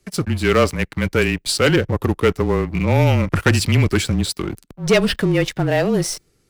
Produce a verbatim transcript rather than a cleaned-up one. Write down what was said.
Люди разные комментарии писали вокруг этого, но проходить мимо точно не стоит. Девушка мне очень понравилась.